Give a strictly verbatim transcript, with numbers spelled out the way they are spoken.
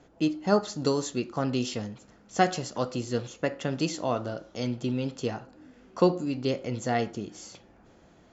It helps those with conditions such as autism spectrum disorder and dementia cope with their anxieties.